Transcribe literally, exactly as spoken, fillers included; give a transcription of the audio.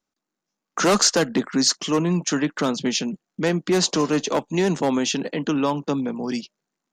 Drugs that decrease clonine genetic transmission may impair storage of new information into long-term memory.